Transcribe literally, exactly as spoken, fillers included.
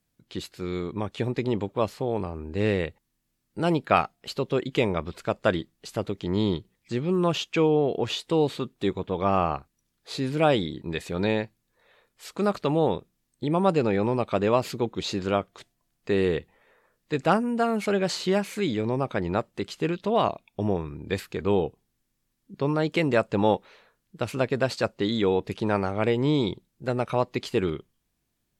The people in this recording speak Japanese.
気質、まあ基本的に僕はそうなんで、何か人と意見がぶつかったりした時に自分の主張を押し通すっていうことがしづらいんですよね。少なくとも今までの世の中ではすごくしづらくって、で、だんだんそれがしやすい世の中になってきてるとは思うんですけど、どんな意見であっても出すだけ出しちゃっていいよ的な流れにだんだん変わってきてる